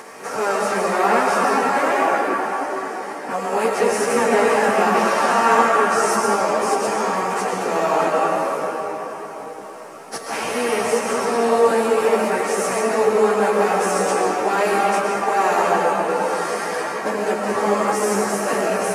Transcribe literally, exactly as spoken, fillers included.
Close your eyes. And we're just going to have a hard response time to God. He is calling every single one of us to wait well in the promises that He's